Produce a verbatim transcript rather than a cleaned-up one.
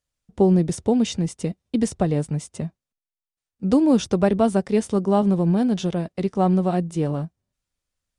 полной беспомощности и бесполезности. Думаю, что борьба за кресло главного менеджера рекламного отдела